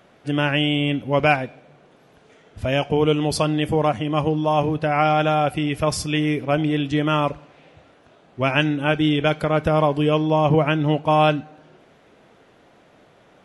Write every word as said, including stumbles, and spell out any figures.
أجمعين. وبعد، فيقول المصنف رحمه الله تعالى في فصل رمي الجمار: وعن أبي بكرة رضي الله عنه قال: